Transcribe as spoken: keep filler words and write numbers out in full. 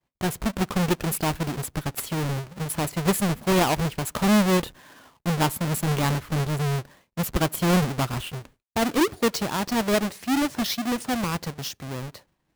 das Publikum gibt uns dafür die Inspiration. Und das heißt, wir wissen vorher auch nicht, was kommen wird und lassen uns dann gerne von diesen Inspirationen überraschen. Beim Impro-Theater werden viele verschiedene Formate bespielt.